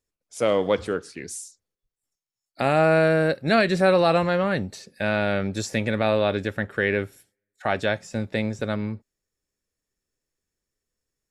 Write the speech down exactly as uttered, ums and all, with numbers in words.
So what's your excuse? Uh, no, I just had a lot on my mind. Um, just thinking about a lot of different creative projects and things that I'm